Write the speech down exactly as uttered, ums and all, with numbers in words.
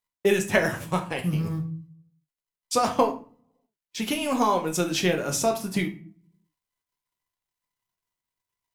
It is terrifying. Mm-hmm. So she came home and said that she had a substitute